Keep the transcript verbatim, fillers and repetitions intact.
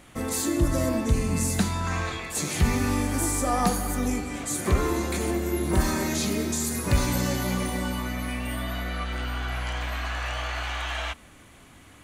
To their knees to hear the softly spoken magic spell.